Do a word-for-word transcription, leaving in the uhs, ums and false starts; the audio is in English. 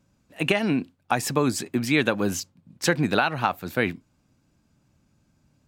Again, I suppose it was a year that was, certainly the latter half was very